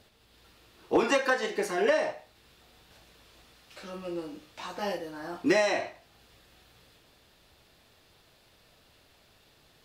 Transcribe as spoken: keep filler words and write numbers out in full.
언제까지 이렇게 살래? 그러면은 받아야 되나요? 네.